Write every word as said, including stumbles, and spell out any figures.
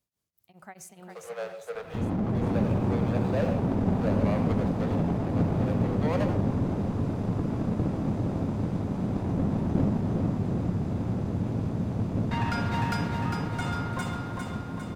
In Christ's name, we say